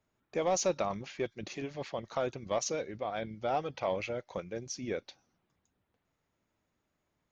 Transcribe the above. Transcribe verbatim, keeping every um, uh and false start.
Der Wasserdampf wird mit Hilfe von kaltem Wasser über einen Wärmetauscher kondensiert.